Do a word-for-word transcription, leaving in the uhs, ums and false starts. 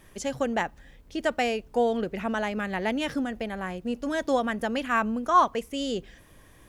ไม่ใช่คนแบบที่จะไปโกงหรือไปทำอะไรมันแล้วแล้วเนี่ยคือมันเป็นอะไรมีตัวเมื่อตัวมันจะไม่ทำมึงก็ออกไปสิ